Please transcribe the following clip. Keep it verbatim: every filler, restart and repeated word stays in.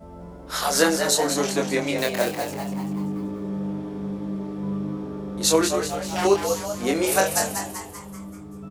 ሐዘን በሰው ልጆች ልብ የሚነቀልቀል የሰው ልጆች ሞት የሚፈጽም